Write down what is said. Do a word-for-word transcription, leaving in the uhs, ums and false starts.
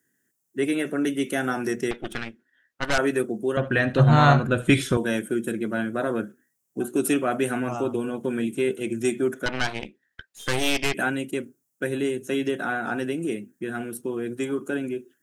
देखेंगे पंडित जी क्या नाम देते हैं कुछ नहीं। अच्छा अभी देखो पूरा प्लान तो हमारा हाँ मतलब फिक्स हो गया है फ्यूचर के बारे में बराबर। उसको सिर्फ अभी हमको हाँ दोनों को मिलके एग्जीक्यूट करना है। सही डेट आने के पहले सही डेट आ, आने देंगे फिर हम उसको एग्जीक्यूट करेंगे।